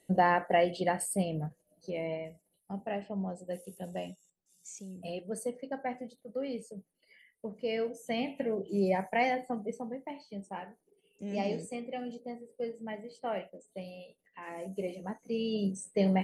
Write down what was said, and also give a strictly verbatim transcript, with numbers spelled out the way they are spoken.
da praia de Iracema, que é uma praia famosa daqui também. Sim. É, você fica perto de tudo isso, porque o centro e a praia são, são bem pertinho, sabe? Uhum. E aí o centro é onde tem essas coisas mais históricas. Tem a igreja matriz, tem o